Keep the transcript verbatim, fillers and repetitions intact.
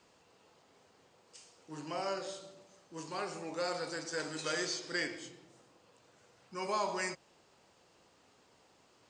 Os mais, os mais vulgares até servem para esses pretos. Não vão aguentar.